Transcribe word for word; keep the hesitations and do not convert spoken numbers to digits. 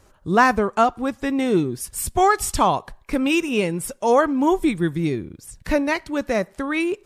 Lather up with the news, sports talk, comedians, or movie reviews. Connect with at three